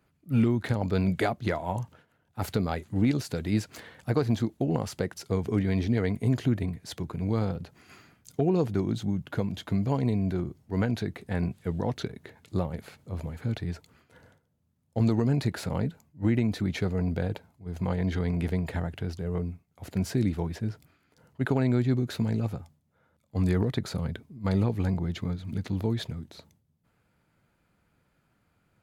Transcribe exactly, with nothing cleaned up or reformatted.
low-carbon gap year, after my real studies, I got into all aspects of audio engineering, including spoken word. All of those would come to combine in the romantic and erotic life of my thirties. On the romantic side, reading to each other in bed, with my enjoying giving characters their own, often silly voices, recording audiobooks for my lover. On the erotic side, my love language was little voice notes.